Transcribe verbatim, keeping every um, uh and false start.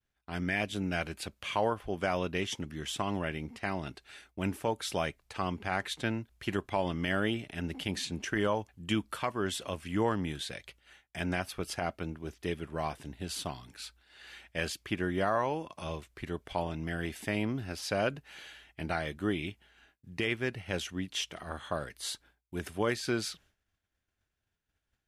I imagine that it's a powerful validation of your songwriting talent when folks like Tom Paxton, Peter, Paul and Mary, and the Kingston Trio do covers of your music. And that's what's happened with David Roth and his songs. As Peter Yarrow of Peter, Paul and Mary fame has said, and I agree, David has reached our hearts with voices